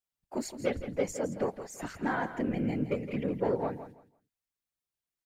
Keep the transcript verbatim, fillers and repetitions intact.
Космодерде саздоо сахна аты менен белгилүү болгон.